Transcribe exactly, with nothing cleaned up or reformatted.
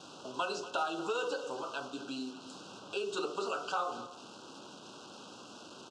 money is diverted from an M D B into the personal account